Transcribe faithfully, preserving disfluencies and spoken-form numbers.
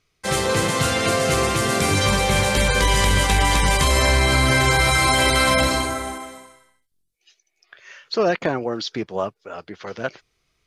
So that kind of warms people up uh, before that.